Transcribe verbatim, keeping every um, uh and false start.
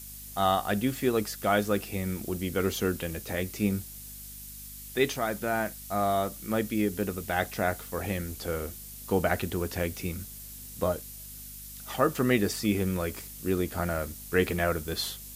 Uh, I do feel like guys like him would be better served in a tag team. They tried that. Uh, might be a bit of a backtrack for him to go back into a tag team. But hard for me to see him like really kind of breaking out of this